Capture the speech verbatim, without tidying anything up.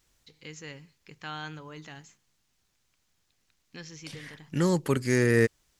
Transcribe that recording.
ese que estaba dando vueltas. No sé si te enteraste. No, porque